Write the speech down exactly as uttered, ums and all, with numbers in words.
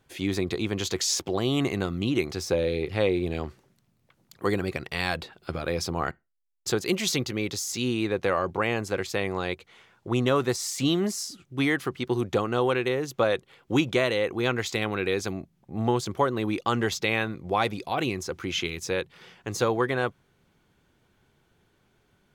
confusing to even just explain in a meeting to say, hey, you know, we're going to make an ad about A S M R. So it's interesting to me to see that there are brands that are saying like, we know this seems weird for people who don't know what it is, but we get it. We understand what it is. And most importantly, we understand why the audience appreciates it. And so we're going to